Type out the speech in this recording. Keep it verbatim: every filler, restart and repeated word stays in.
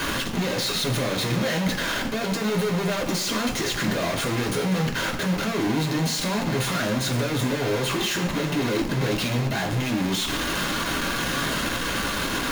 Yes, sophrology meant, but delivered without the slightest regard for rhythm, and composed in stark defiance of those laws which should regulate the breaking of bad news.